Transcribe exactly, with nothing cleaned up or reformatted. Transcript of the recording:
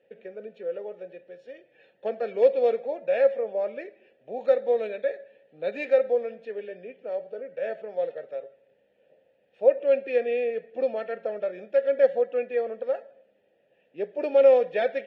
కింద నుంచి వెళ్ళకూడదని చెప్పేసి కొంత లోతు వరకు డయాఫ్రమ్ వాల్ని భూగర్భంలో అంటే నదీ గర్భంలో నుంచి వెళ్లే నీటిని ఆపుతాని డయాఫ్రమ్ వాల్ కడతారు. ఫోర్ ట్వంటీ అని ఎప్పుడు మాట్లాడుతూ ఉంటారు. ఇంతకంటే ఫోర్ ట్వంటీ ఏమైనా ఉంటుందా? ఎప్పుడు మనం జాతికి